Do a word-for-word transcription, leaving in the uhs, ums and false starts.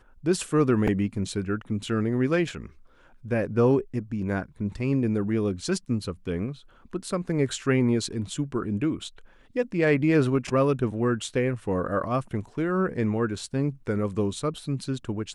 This further may be considered concerning relation, that though it be not contained in the real existence of things, but something extraneous and superinduced, yet the ideas which relative words stand for are often clearer and more distinct than of those substances to which